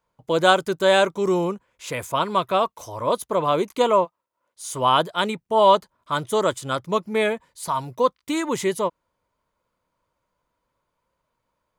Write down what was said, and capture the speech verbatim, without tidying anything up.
पदार्थ तयार करून शॅफान म्हाका खरोच प्रभावीत केलो. स्वाद आनी पोत हांचो रचनात्मक मेळ सामको ते भशेचो.